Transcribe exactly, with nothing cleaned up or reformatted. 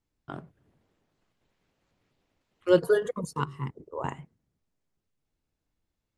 呃，除了尊重小孩以外，